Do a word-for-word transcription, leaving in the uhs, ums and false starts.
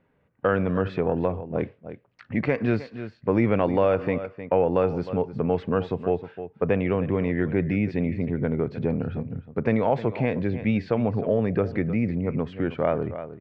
earn the mercy of Allah. Like, like you can't just believe in Allah, think, oh, Allah is this mo the most merciful, but then you don't do any of your good deeds and you think you're going to go to Jannah or something. But then you also can't just be someone who only does good deeds and you have no spirituality.